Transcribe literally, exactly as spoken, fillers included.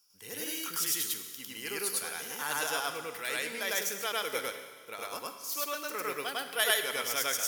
धेरै खुसी छु कि मेरो छोराले आज आफ्नो ड्राइभिङ लाइसेन्स प्राप्त गर्यो र अब स्वतन्त्र रूपमा ड्राइभ गर्न सक्छ।